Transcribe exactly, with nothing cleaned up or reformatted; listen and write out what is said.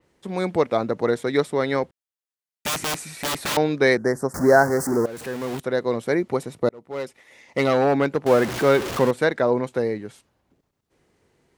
Es muy importante, por eso yo sueño son de, de esos viajes y lugares que a mí me gustaría conocer y pues espero pues en algún momento poder co- conocer cada uno de ellos.